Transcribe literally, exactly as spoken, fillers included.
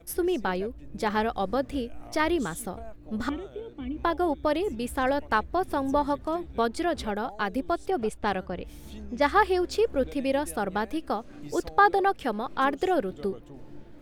ମୌସୁମୀ ବାୟୁ, ଯାହାର ଅବଧି ଚାରି ମାସ। ଭାରତୀୟ ପାଣିପାଗ ଉପରେ ବିଶାଳ ତାପ ସଂବହକ ବଜ୍ରଝଡ଼ ଆଧିପତ୍ୟ ବିସ୍ତାର କରେ, ଯାହା ହେଉଛି ପୃଥିବୀର ସର୍ବାଧିକ ଉତ୍ପାଦନକ୍ଷମ ଆର୍ଦ୍ର ଋତୁ।